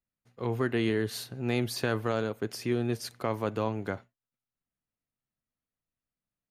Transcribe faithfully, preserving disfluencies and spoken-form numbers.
Over the years, named several of its units Cavadonga.